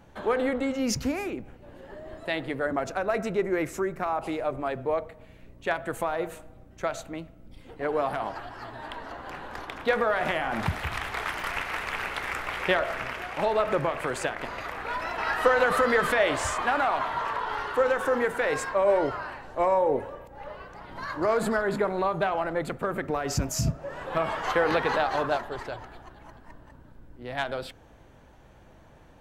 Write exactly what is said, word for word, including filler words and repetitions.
What do you D Gs keep? Thank you very much. I'd like to give you a free copy of my book, Chapter five. Trust me, it will help. Give her a hand. Here, hold up the book for a second. Further from your face. No, no. Further from your face. Oh, oh. Rosemary's going to love that one. It makes a perfect license. Oh, here, look at that. Hold that for a second. Yeah, those